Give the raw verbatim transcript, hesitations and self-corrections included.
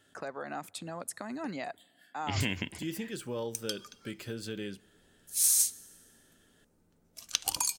clever enough to know what's going on yet. Um, do you think as well that because it is